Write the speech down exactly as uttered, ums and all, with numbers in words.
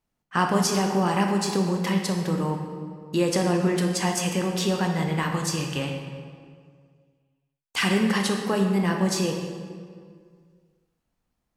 아버지라고 알아보지도 못할 정도로 예전 얼굴조차 제대로 기억 안 나는 아버지에게, 다른 가족과 있는 아버지에게